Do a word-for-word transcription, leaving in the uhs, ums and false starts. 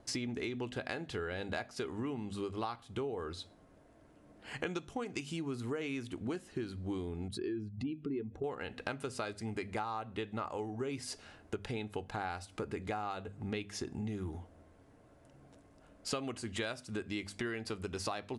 seemed able to enter and exit rooms with locked doors. And the point that he was raised with his wounds is deeply important, emphasizing that God did not erase the painful past, but that God makes it new. Some would suggest that the experience of the disciples